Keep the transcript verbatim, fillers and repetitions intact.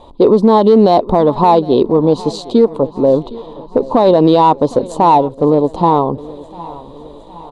It was not in that part of Highgate where Missus Steerforth lived, but quite on the opposite side of the little town.